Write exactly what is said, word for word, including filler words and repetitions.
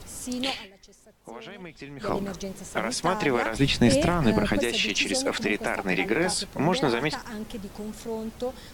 Уважаемый Екатерина Михайловна, рассматривая различные страны, проходящие через авторитарный регресс, можно заметить